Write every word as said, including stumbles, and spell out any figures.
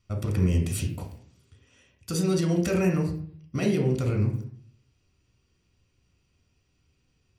porque me identifico. Entonces nos llevó a un terreno, me llevó a un terreno